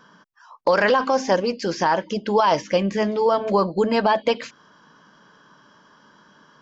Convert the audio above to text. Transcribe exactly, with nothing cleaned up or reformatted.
Horrelako zerbitzu zaharkitua eskaintzen duen webgune batek